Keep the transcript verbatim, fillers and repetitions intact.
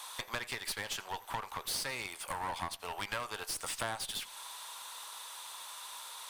Medicaid expansion will, quote-unquote, save a rural hospital. We know that it's the fastest